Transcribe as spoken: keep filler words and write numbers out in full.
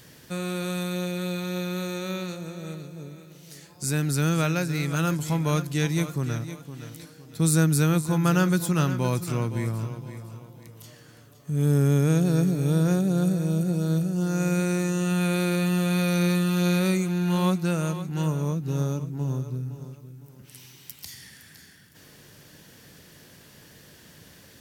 زمزمه ولدی منم میخوام باهات گریه کنم، تو زمزمه کن منم بتونم باهات را بیام. ای مادر مادر مادر